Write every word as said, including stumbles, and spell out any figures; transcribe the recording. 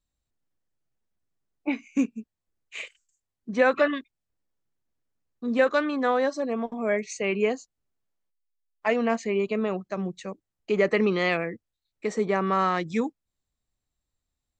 Yo con, yo con mi novio solemos ver series. Hay una serie que me gusta mucho, que ya terminé de ver, que se llama You.